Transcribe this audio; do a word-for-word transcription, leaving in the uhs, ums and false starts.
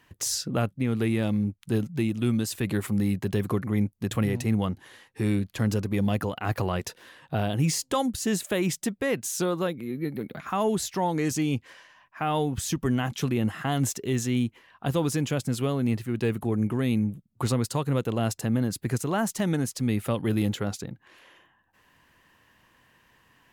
that, you know, the um the the Loomis figure from the, the David Gordon Green, the twenty eighteen mm. one, who turns out to be a Michael acolyte, uh, and he stomps his face to bits. So, like, how strong is he? How supernaturally enhanced is he? I thought it was interesting as well in the interview with David Gordon Green, because I was talking about the last ten minutes, because the last ten minutes to me felt really interesting.